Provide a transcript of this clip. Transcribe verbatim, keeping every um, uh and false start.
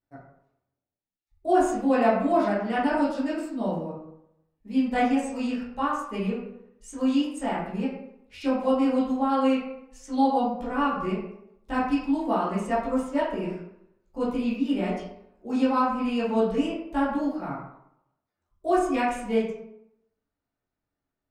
Ось воля Божа для народжених знову. Він дає своїх пастирів своїй церкві, щоб вони годували словом правди та піклувалися про святих, котрі вірять у Євангеліє води та духа. Ось як святі